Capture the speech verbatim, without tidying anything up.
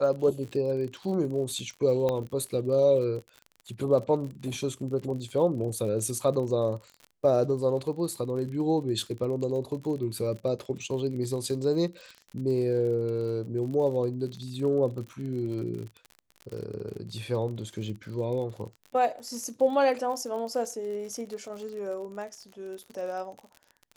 pas la boîte de tes rêves et tout, mais bon, si je peux avoir un poste là-bas euh, qui peut m'apprendre des choses complètement différentes, bon, ça, ce sera dans un, pas dans un entrepôt, ce sera dans les bureaux, mais je serai pas loin d'un entrepôt, donc ça va pas trop me changer de mes anciennes années, mais, euh, mais au moins avoir une autre vision un peu plus euh, euh, différente de ce que j'ai pu voir avant, quoi. Ouais, c'est, c'est- pour moi, l'alternance, c'est vraiment ça. C'est essayer de changer euh, au max de ce que tu avais avant, quoi.